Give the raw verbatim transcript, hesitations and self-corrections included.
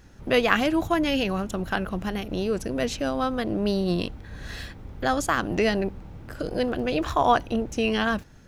เบลอยากให้ทุกคนยังเห็นความสำคัญของแผนกนี้อยู่ซึ่งเบลเชื่อว่ามันมีแล้วสามเดือนคือเงินมันไม่พอจริงๆอะ